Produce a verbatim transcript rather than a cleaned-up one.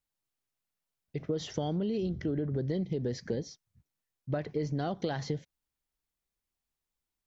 It was formerly included within hibiscus, but is now classified